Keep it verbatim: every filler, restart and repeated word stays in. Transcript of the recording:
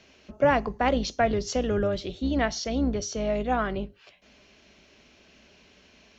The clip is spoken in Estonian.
praegu päris palju tselluloosi Hiinasse, Indiasse ja Iraani.